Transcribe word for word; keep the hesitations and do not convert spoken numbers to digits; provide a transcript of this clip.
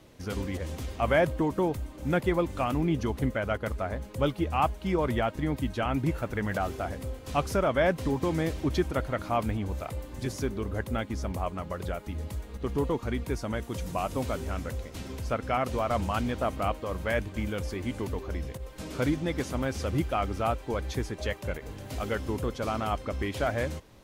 जरूरी है। अवैध टोटो न केवल कानूनी जोखिम पैदा करता है बल्कि आपकी और यात्रियों की जान भी खतरे में डालता है। अक्सर अवैध टोटो में उचित रखरखाव नहीं होता, जिससे दुर्घटना की संभावना बढ़ जाती है। तो टोटो खरीदते समय कुछ बातों का ध्यान रखें। सरकार द्वारा मान्यता प्राप्त और वैध डीलर से ही टोटो खरीदें। खरीदने के समय सभी कागजात को अच्छे से चेक करें। अगर टोटो चलाना आपका पेशा है